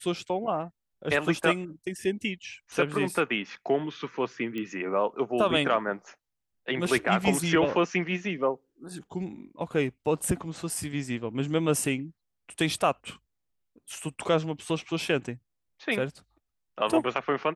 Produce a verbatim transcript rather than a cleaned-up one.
pessoas que estão lá. As é pessoas literal... têm, têm sentidos. Se a pergunta isso? diz como se fosse invisível, eu vou tá literalmente bem. implicar como se eu fosse invisível. Mas, como... Ok, pode ser como se fosse invisível, mas mesmo assim, tu tens tato. Se tu tocares uma pessoa, as pessoas sentem. Sim. Certo? Elas então... vão pensar que foi um fantasma.